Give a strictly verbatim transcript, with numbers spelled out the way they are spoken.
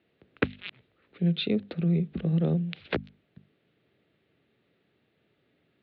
включи вторую программу